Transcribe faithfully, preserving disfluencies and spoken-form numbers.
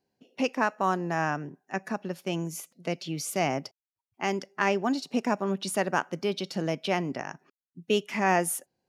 pick up on um, a couple of things that you said. And I wanted to pick up on what you said about the digital agenda, because